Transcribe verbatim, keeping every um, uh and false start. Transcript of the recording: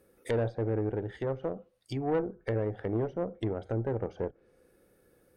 Era severo y religioso, Ewell era ingenioso y bastante grosero.